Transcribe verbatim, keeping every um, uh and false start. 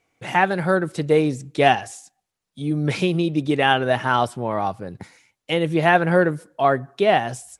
haven't heard of today's guest, you may need to get out of the house more often. And if you haven't heard of our guests,